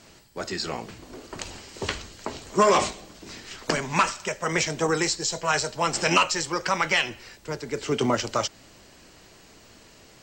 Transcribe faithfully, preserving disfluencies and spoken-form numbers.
What is wrong? Roloff, we must get permission to release the supplies at once. The Nazis will come again. Try to get through to Marshal Tosh.